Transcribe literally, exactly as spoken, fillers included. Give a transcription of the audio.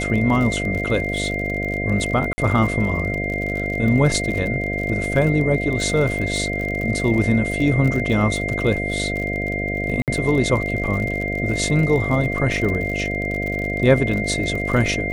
three miles from the cliffs, runs back for half a mile, then west again with a fairly regular surface until within a few hundred yards of the cliffs. The interval is occupied with a single high pressure ridge. The evidence is of pressure